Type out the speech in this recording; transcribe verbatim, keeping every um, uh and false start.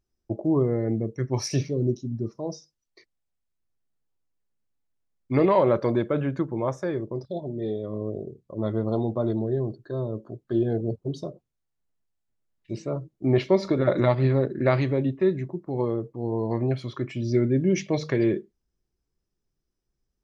Beaucoup euh, Mbappé pour ce qu'il fait en équipe de France. Non, non, on l'attendait pas du tout pour Marseille, au contraire, mais euh, on n'avait vraiment pas les moyens, en tout cas, pour payer un joueur comme ça. C'est ça. Mais je pense que la, la, riva- la rivalité, du coup, pour, euh, pour revenir sur ce que tu disais au début, je pense qu'elle est